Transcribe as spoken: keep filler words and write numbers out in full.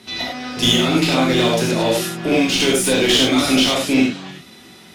Die Anklage lautet auf umstürzerische Machenschaften